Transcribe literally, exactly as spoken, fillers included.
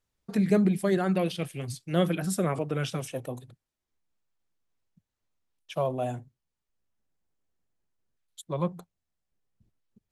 الجنب الفايد عندي اقعد اشتغل فريلانس، انما في الاساس انا هفضل ان انا اشتغل في شركه وكده ان شاء الله يعني. وصل لك؟